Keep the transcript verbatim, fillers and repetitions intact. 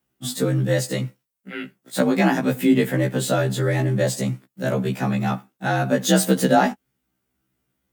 to investing. Mm. So we're going to have a few different episodes around investing that'll be coming up. Uh, but just for today,